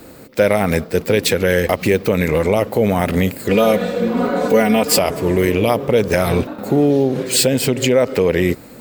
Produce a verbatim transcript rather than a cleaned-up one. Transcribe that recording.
terane de trecere a pietonilor la Comarnic, la Poiana Țapului, la Predeal, cu sensuri giratorii.